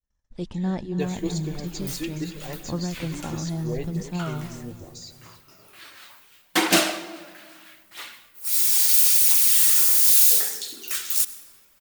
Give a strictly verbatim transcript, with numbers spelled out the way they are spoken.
They cannot unite him to history or reconcile him with themselves.